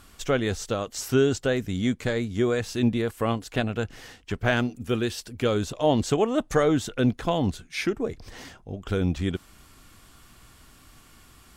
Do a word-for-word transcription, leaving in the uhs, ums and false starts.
Australia starts Thursday, the U K, U S, India, France, Canada, Japan, the list goes on. So what are the pros and cons? Should we? Auckland University.